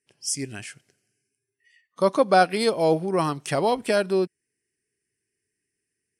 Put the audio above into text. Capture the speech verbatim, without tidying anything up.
سیر نشد. کاکا بقیه آهو رو هم کباب کرد و